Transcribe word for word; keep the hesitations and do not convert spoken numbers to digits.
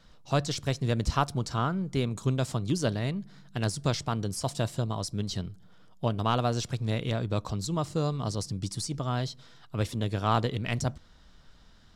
Heute sprechen wir mit Hartmut Hahn, dem Gründer von Userlane, einer super spannenden Softwarefirma aus München. Und normalerweise sprechen wir eher über Consumerfirmen, also aus dem B zwei C-Bereich, aber ich finde gerade im Enterprise